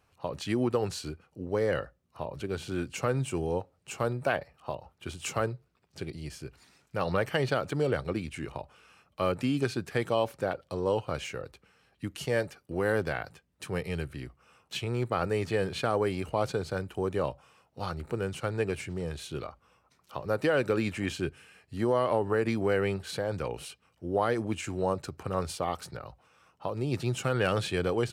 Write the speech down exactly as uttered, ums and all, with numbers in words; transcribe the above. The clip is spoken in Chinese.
好，及物动词 wear， 好，这个是穿着、穿戴，好，就是穿这个意思。那我们来看一下，这边有两个例句哈。呃，第一个是 take off that aloha shirt. You can't wear that to an interview. 请你把那件夏威夷花衬衫脱掉。哇，你不能穿那个去面试了。好，那第二个例句是 You are already wearing sandals. Why would you want to put on socks now? 好，你已经穿凉鞋了，为